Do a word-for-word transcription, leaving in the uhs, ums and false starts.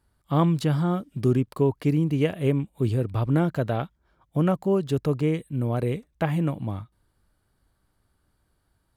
ᱟᱢ ᱡᱟᱦᱟᱸ ᱫᱩᱨᱤᱵ ᱠᱚ ᱠᱤᱨᱤᱧ ᱨᱮᱭᱟᱜ ᱮᱢ ᱩᱭᱦᱟᱹᱨ ᱵᱷᱟᱵᱱᱟ ᱟᱠᱟᱫᱟ ᱚᱱᱟᱠᱚ ᱡᱚᱛᱚᱜᱮ ᱱᱚᱣᱟᱨᱮ ᱛᱟᱦᱮᱱᱚᱜ ᱢᱟ ᱾